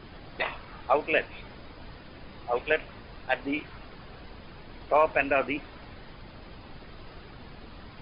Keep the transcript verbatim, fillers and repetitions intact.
yeah, outlets, outlets at the top end of the